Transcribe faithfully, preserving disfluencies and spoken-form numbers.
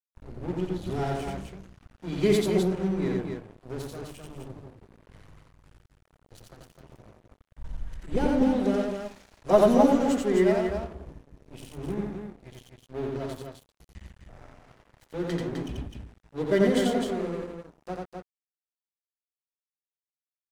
будет значить, и есть например, достаточно много. Я думаю, да, возможно, что я ищу свой глаз. Что-нибудь. Ну, конечно, так, так.